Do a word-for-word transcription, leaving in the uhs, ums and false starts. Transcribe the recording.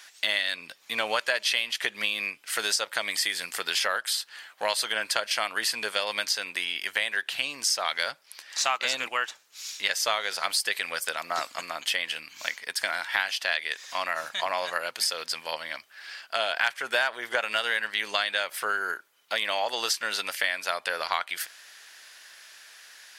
and you know what that change could mean for this upcoming season for the Sharks. We're also going to touch on recent developments in the Evander Kane saga. Saga's and, a good word. Yeah, sagas. I'm sticking with it. I'm not. I'm not changing. Like it's gonna hashtag it on our on all of our episodes involving him. Uh, after that, we've got another interview lined up for uh, you know all the listeners and the fans out there, the hockey. F-